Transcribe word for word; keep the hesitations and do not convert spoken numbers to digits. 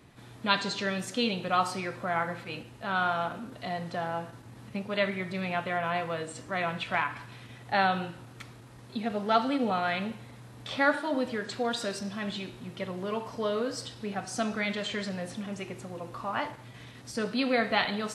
not just your own skating, but also your choreography. Um, and uh, I think whatever you're doing out there in Iowa is right on track. Um, you have a lovely line. Careful with your torso. Sometimes you, you get a little closed. We have some grand gestures, and then sometimes it gets a little caught. So be aware of that, and you'll